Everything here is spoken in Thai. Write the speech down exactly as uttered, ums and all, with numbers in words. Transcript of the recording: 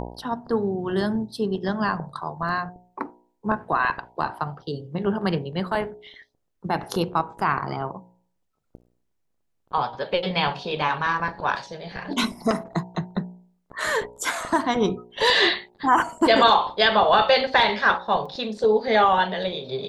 ชอบดูเรื่องชีวิตเรื่องราวของเขามากมากกว่ากว่าฟังเพลงไม่รู้ทำไมเดี๋ยวนี้ไม่ค่อยแบบเคป๊อปจ๋าแล้ว อ๋อจะเป็นแนวเคดราม่ามากกว่าใช่ไหมคะ ใช่ใช่ อย่าบอกอย่าบอกว่าเป็นแฟนคลับของคิมซูฮยอนอะไรอย่างนี้